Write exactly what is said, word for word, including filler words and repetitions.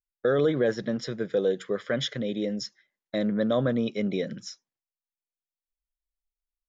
Early residents of the village were French Canadians and Menominee Indians.